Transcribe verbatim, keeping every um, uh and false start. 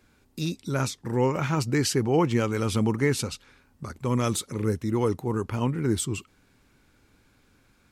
y las rodajas de cebolla de las hamburguesas. McDonald's retiró el Quarter Pounder de sus